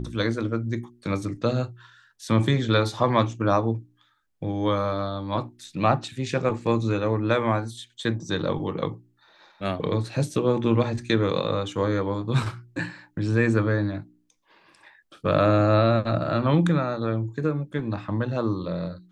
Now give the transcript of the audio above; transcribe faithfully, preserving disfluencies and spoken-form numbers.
في الأجازة اللي فاتت دي كنت نزلتها، بس مفيش، لا أصحابي ما عادش بيلعبوا، وما عادش ما عادش في شغف برضه زي الأول، اللعبة ما عادش بتشد زي الأول أوي. اه. وتحس برضه الواحد كبر آه، شوية برضه مش زي زمان يعني. فأنا ممكن لو كده ممكن أحملها